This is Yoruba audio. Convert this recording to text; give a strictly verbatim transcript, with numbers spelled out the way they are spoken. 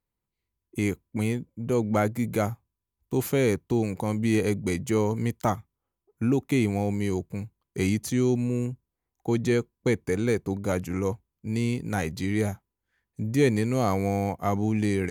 ìpíndọ́gba gíga tó fẹ́ẹ̀ tó nǹkan bí ẹgbẹ̀jọ mítà lókè ìwọ̀n omi òkun, èyí tí ó mú kó jẹ́ pẹ̀tẹ́lẹ̀ tó ga jùlọ ní Nàìjíríà. Díẹ̀ nínú àwọn abúlé rẹ̀